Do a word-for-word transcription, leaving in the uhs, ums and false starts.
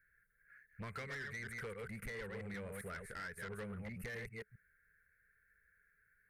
Montgomery or James Cook, D K or Romeo or Flex. All right, so we're going D K.